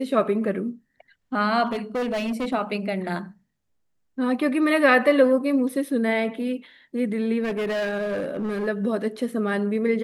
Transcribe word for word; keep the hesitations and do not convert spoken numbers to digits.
से शॉपिंग करूँ। हाँ बिल्कुल, वहीं से शॉपिंग करना। हाँ, क्योंकि मैंने ज्यादातर लोगों के मुंह से सुना है कि ये दिल्ली वगैरह मतलब बहुत अच्छा सामान भी मिल